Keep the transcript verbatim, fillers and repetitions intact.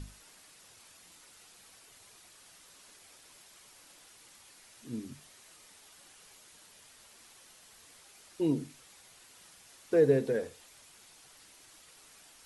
嗯嗯，对对对。